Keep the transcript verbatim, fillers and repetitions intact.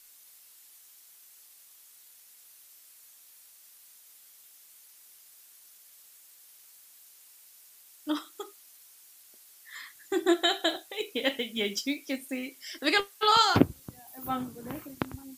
ya, ya juga sih. Tapi kalau ya, emang udah kayak gimana?